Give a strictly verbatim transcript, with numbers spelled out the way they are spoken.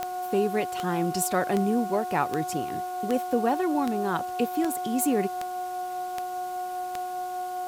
Favorite time to start a new workout routine. With the weather warming up, it feels easier to